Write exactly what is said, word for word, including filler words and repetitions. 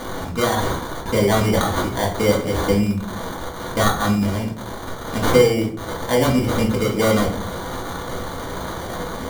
bien c'est l'envie d'architecture this thing that I'm doing. And so I don't really think that it's really nice.